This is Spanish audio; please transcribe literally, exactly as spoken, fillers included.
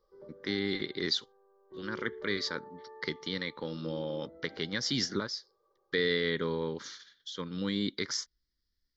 es una represa que tiene como pequeñas islas, pero son muy